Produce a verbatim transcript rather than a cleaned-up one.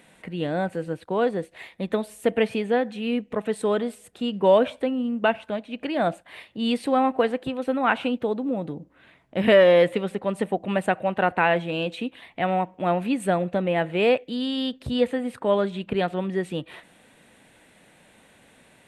crianças, essas coisas. Então você precisa de professores que gostem bastante de criança. E isso é uma coisa que você não acha em todo mundo. É, se você, quando você for começar a contratar a gente, é uma, é uma visão também a ver, e que essas escolas de criança, vamos dizer assim,